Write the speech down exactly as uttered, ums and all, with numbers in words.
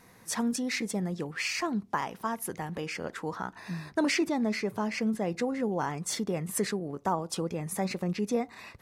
枪击事件呢，有上百发子弹被射出哈。嗯、那么事件呢是发生在周日晚七点四十五到九点三十分之间。